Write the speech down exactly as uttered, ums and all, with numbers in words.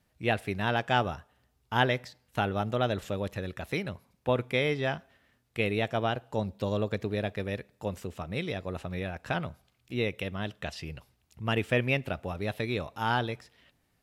Y al final acaba Alex salvándola del fuego este del casino, porque ella quería acabar con todo lo que tuviera que ver con su familia, con la familia de Ascano, y quema el casino. Mary Fair, mientras, pues había seguido a Alex